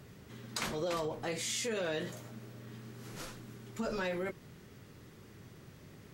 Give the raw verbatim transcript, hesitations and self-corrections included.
Although I should put my rib